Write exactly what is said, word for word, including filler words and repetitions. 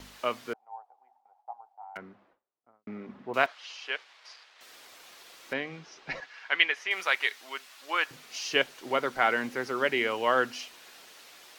of the North, at least in the summertime, um, will that shift things? I mean, it seems like it would would shift weather patterns. There's already a large